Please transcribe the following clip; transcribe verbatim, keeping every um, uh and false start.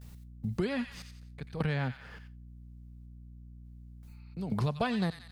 Б, которая, ну, глобальная